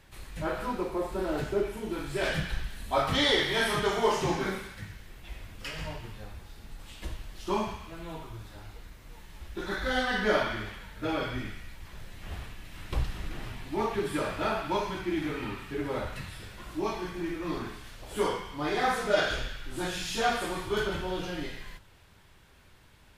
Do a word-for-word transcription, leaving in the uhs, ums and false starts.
Отсюда постараюсь, отсюда взять. А ты вместо того, чтобы... Я ногу взял. Что? Я ногу взял. Да какая нога, блин? Давай, бери. Вот ты взял, да? Вот мы перевернулись. Переворачиваемся. Вот мы перевернулись. Все. Моя задача защищаться вот в этом положении.